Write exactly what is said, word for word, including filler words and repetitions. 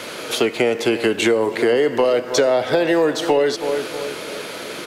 So you can't take a joke, eh? But uh, anyways, boys.